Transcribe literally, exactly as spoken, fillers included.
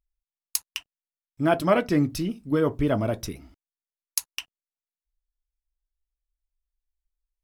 Ng'at marateng' ti gweyo opira marateng'.